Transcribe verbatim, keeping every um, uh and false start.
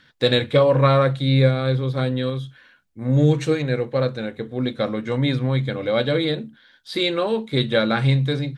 tener que ahorrar aquí a esos años mucho dinero para tener que publicarlo yo mismo y que no le vaya bien, sino que ya la gente, sí-